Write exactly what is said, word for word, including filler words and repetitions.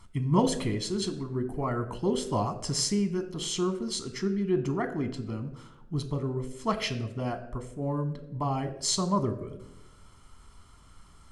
In most cases, it would require close thought to see that the service attributed directly to them was but a reflection of that performed by some other good.